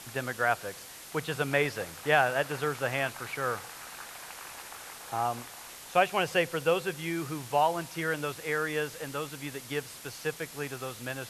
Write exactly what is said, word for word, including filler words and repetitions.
demographics, which is amazing. Yeah, that deserves a hand for sure. Um, so I just want to say, for those of you who volunteer in those areas and those of you that give specifically to those ministries,